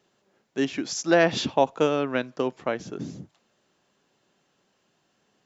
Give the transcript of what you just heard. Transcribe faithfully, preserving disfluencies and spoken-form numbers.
They should slash hawker rental prices